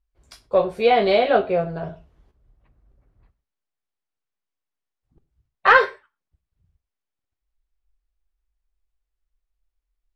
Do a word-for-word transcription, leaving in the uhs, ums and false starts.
¿Confía en él o qué onda? ¡Ah!